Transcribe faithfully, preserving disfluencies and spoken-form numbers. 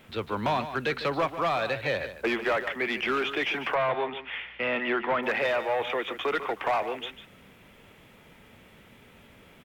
of Vermont predicts a rough ride ahead. You've got committee jurisdiction problems, and you're going to have all sorts of political problems.